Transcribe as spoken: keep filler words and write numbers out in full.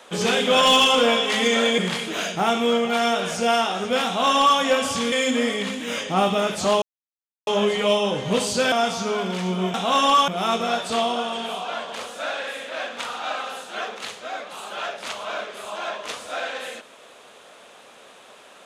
زگارنی همون از ضربه های سینی عبتا یا حسین از رو عبتا